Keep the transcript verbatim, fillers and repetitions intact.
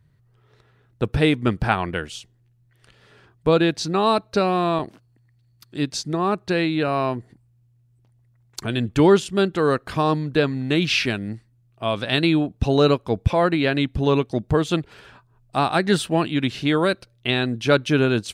The Pavement Pounders. But it's not, uh, it's not a uh, an endorsement or a condemnation of any political party, any political person. Uh, I just want you to hear it and judge it at its